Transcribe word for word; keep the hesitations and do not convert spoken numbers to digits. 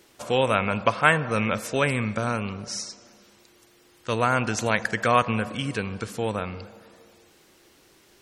before them, and behind them a flame burns. The land is like the Garden of Eden before them.